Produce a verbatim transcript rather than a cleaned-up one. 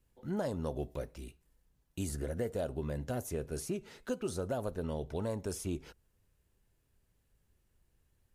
най-много пъти. Изградете аргументацията си, като задавате на опонента си